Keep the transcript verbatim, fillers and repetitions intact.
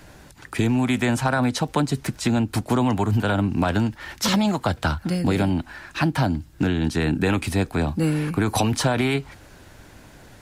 괴물이 된 사람의 첫 번째 특징은 부끄러움을 모른다라는 말은 참인 것 같다. 네네. 뭐 이런 한탄을 이제 내놓기도 했고요. 네. 그리고 검찰이